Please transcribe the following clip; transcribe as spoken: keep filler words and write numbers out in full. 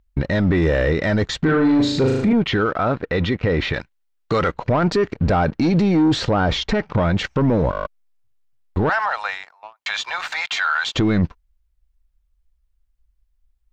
an M B A, and experience the future of education. Go to quantic.edu slash TechCrunch for more. Grammarly launches new features to improve